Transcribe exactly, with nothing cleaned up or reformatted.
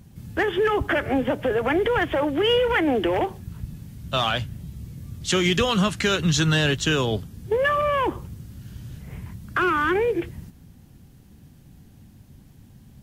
There's no curtains up at the window. It's a wee window. Aye. So you don't have curtains in there at all? No. And